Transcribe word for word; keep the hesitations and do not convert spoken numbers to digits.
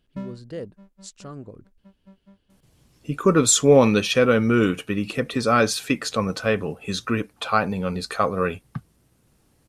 He was dead, strangled. He could have sworn the shadow moved, but he kept his eyes fixed on the table, his grip tightening on his cutlery.